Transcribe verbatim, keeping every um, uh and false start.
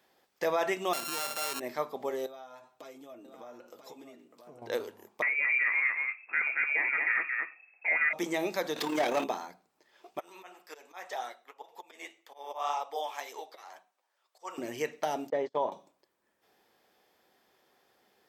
แต่ว่าเด็กน้อยที่ไปเนี่ยเขาก็บ่ได้ว่าไปย้อนว่าคอมมิวนิสต์เออเป็นหยังเขาจะทุกข์ยากลำบากมันมันเกิดมาจากระบบคอมมิวนิสต์เพราะว่าบ่ให้โอกาสคนน่ะเฮ็ดตามใจชอบ